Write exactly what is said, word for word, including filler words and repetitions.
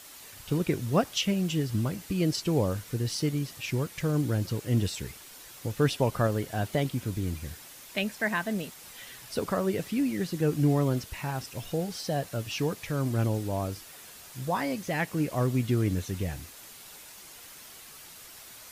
to look at what changes might be in store for the city's short-term rental industry. Well, first of all, Carly, uh, thank you for being here. Thanks for having me. So, Carly, a few years ago, New Orleans passed a whole set of short-term rental laws. Why exactly are we doing this again?